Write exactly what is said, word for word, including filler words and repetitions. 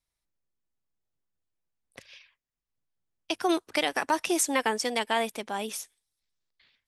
Es como, creo, capaz que es una canción de acá, de este país.